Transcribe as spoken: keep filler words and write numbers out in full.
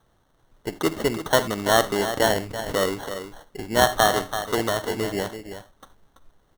The Gibson Codman library of games shows is now part of Free Market Media.